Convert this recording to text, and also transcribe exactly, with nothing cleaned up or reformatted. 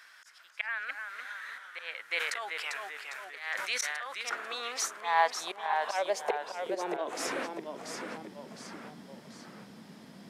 The, the token. The token. Uh, this token means that you have harvested one box. One box. One box.